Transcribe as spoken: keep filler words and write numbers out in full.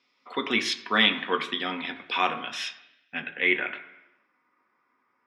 quickly sprang towards the young hippopotamus and ate it.